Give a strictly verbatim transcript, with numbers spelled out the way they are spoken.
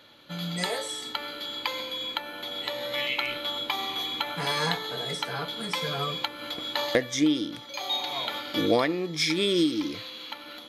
Yes. Ah, but I stopped myself. A G. Oh. One G.